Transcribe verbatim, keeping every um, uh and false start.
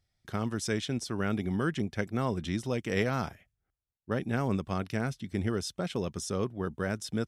conversations surrounding emerging technologies like A I. Right now on the podcast, you can hear a special episode where Brad Smith